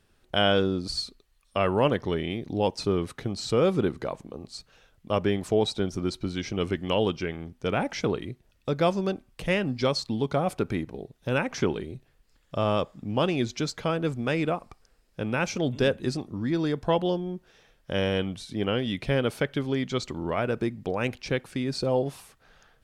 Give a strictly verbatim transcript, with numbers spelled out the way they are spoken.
as, ironically, lots of conservative governments are being forced into this position of acknowledging that actually a government can just look after people. And actually, uh, money is just kind of made up. And national debt isn't really a problem. And, you know, you can effectively just write a big blank check for yourself.